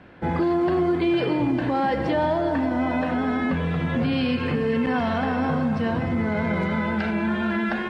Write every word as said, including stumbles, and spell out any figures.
Jangan dikenang jangan